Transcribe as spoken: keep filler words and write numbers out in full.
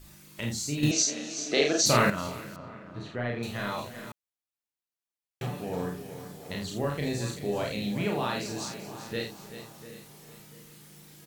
and sees David Sarnoff describing how forward and is working as his boy, and he realizes that